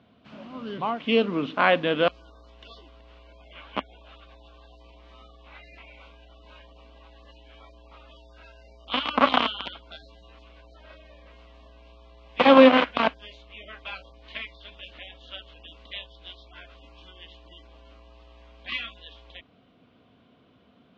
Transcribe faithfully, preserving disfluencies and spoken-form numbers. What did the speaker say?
Oh, this kid was hiding it up. Yeah, we heard about this. You heard about Texas that had such an intense dislike for Jewish people. Damn this Texas.